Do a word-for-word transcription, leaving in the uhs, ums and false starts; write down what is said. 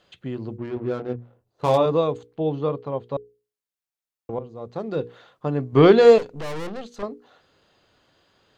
Hiçbir yılda bu yıl yani sahada futbolcular taraftar var zaten de hani böyle davranırsan